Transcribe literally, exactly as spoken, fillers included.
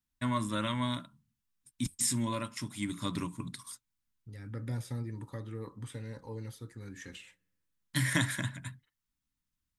Yapamazlar ama isim olarak çok iyi bir kadro kurduk. Yani ben, ben sana diyeyim bu kadro bu sene oynasa küme düşer.